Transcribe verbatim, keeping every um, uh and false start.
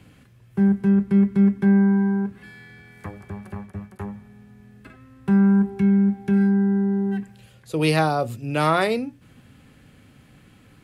So we have nine,